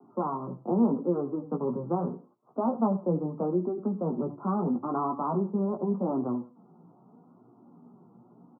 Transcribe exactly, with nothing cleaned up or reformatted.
flowers, and irresistible desserts. Start by saving thirty-three percent with Prime on all body care and candles.